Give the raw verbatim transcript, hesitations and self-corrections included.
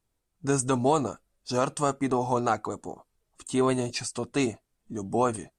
Дездемона - жертва підлого наклепу, втілення чистоти, любові